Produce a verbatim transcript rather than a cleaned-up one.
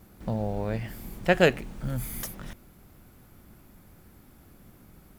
โอ้ยถ้าเกิด